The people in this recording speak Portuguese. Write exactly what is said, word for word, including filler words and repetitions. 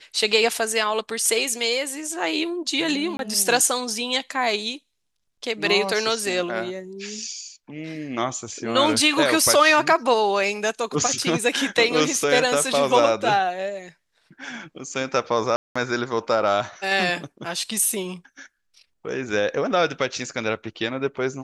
Cheguei a fazer aula por seis meses, aí um dia ali, uma Hum, distraçãozinha, caí, quebrei o nossa tornozelo. E senhora. aí. Hum, nossa Não senhora. digo É, que o o sonho patins, acabou, ainda tô com o o sonho, patins aqui, tenho o sonho tá esperança de pausado. voltar. É, O sonho tá pausado, mas ele voltará. é, acho que sim. Pois é. Eu andava de patins quando era pequeno, depois não